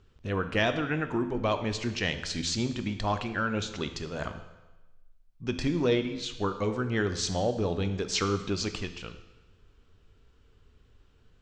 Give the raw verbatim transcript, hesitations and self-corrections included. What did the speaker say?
They were gathered in a group about Mister Jenks, who seemed to be talking earnestly to them. The two ladies were over near the small building that served as a kitchen.